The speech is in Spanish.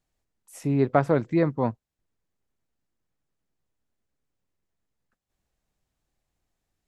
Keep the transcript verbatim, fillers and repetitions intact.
Sí, el paso del tiempo.